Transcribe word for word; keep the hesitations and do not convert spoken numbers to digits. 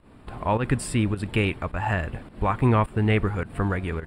All I could see was a gate up ahead, blocking off the neighborhood from regular